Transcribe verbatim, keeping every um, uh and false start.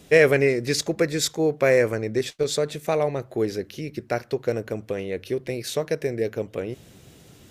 Evane, desculpa, desculpa, Evane. Deixa eu só te falar uma coisa aqui, que tá tocando a campainha aqui. Eu tenho só que atender a campainha.